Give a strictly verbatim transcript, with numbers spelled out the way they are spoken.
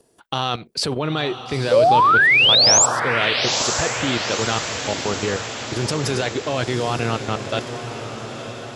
Um, so one of my things I always love with podcasts, or I, it's a pet peeve that we're not going to fall for here, is when someone says, I could, oh, I could go on and on and on. That,